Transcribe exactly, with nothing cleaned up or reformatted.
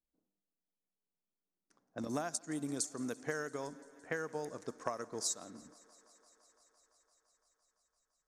And the last reading is from the parable of the prodigal son.